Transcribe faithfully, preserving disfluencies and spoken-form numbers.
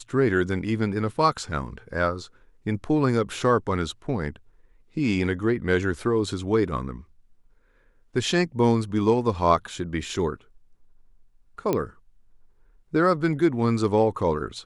straighter than even in a foxhound, as, in pulling up sharp on his point, he in a great measure throws his weight on them. The shank bones below the hock should be short. Color. There have been good ones of all colors,